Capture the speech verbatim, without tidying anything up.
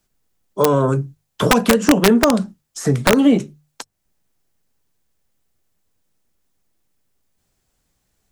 En trois quatre jours, même pas. C'est une dinguerie.